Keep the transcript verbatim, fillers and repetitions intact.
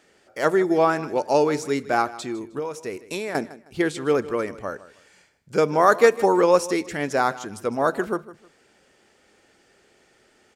Everyone will always lead back to real estate. And here's the really brilliant part. The market for real estate transactions, the market for